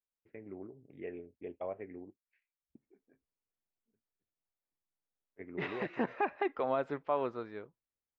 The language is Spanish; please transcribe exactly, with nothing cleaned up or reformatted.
dice glulu y el, y el pavo hace glulu. El glulu, así. ¿Cómo hace el pavo, socio?